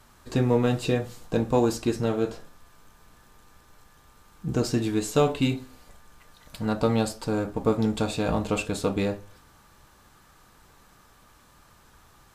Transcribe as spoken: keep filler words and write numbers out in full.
W tym momencie ten połysk jest nawet dosyć wysoki, natomiast po pewnym czasie on troszkę sobie